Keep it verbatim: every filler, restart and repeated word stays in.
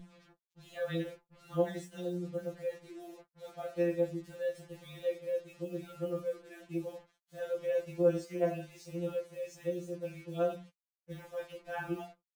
Y a ver, ahora está el mundo creativo, la parte de ejercicio de H T M L creativo y no solo creativo. O sea, lo creativo es crear el diseño de C S S virtual, pero maquetarlo